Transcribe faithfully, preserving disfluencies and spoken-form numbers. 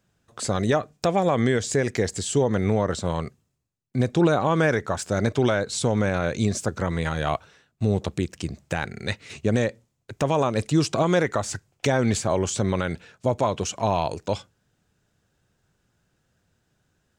Ja tavallaan myös selkeästi Suomen nuorisoon, ne tulee Amerikasta ja ne tulee somea ja Instagramia ja muuta pitkin tänne. Ja ne tavallaan, että just Amerikassa käynnissä ollut semmoinen vapautusaalto.